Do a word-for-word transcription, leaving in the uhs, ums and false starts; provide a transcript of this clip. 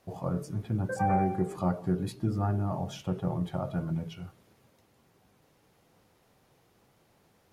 Auch als international gefragte Lichtdesigner, Ausstatter und Theatermanager.